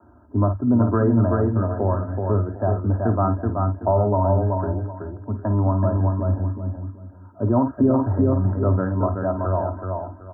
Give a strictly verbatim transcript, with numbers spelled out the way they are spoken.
He must have been a brave man for to have attacked Mister Vonser all along the street, which anyone might have seen him. I don't feel for him so very much after all.